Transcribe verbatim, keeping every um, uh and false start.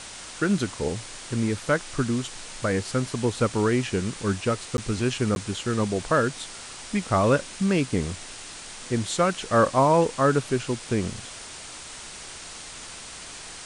extrinsical in the effect produced by a sensible separation or juxtaposition of discernible parts, we call it making. And such are all artificial things.